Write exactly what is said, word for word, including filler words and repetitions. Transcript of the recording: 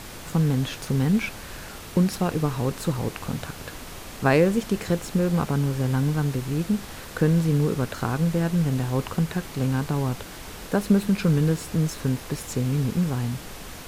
von Mensch zu Mensch und zwar über Haut-zu-Haut-Kontakt. Weil sich die Kretzmilben aber nur sehr langsam bewegen, können sie nur übertragen werden, wenn der Hautkontakt länger dauert. Das müssen schon mindestens fünf bis zehn Minuten sein.